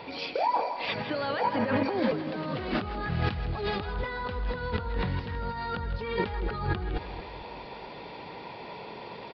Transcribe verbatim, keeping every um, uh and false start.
Целовать тебя в губы.